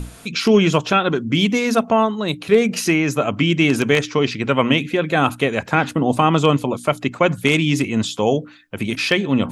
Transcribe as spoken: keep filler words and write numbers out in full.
Show you are chatting about B-days, apparently. Craig says that a B-day is the best choice you could ever make for your gaff. Get the attachment off Amazon for like fifty quid. Very easy to install. If you get shite on your